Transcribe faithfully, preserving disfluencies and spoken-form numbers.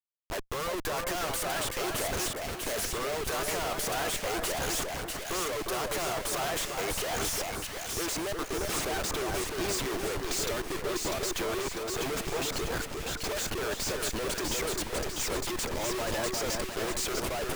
burrow.com slash ACAST. That's burrow.com slash ACAST. burrow.com slash ACAST. There's never been a faster or easier way to start your weight loss journey than with PlushCare. PlushCare accepts most insurance plans and gives online access to board-certified